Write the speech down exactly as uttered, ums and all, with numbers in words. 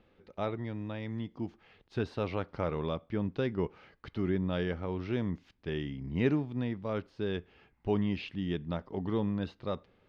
armią najemników cesarza Karola Piątego, który najechał Rzym. W tej nierównej walce ponieśli jednak ogromne straty.